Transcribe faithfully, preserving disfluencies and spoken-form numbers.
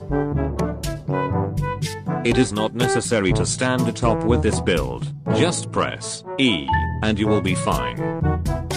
It is not necessary to stand atop with this build, just press E, and you will be fine.